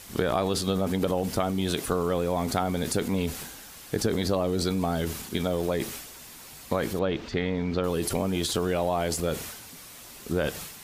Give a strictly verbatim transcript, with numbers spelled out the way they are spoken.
I listened to nothing but old time music for a really long time, and it took me, it took me till I was in my, you know, late, like late teens, early twenties to realize that, that